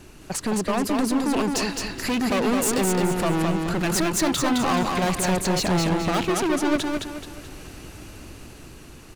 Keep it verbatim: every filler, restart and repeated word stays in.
Das können Sie bei uns untersuchen und kriegen bei uns im, vom Präventionszentrum auch gleichzeitig ein Beratungsangebot.